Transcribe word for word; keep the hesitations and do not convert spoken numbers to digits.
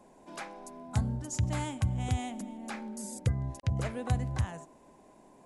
Understand, everybody has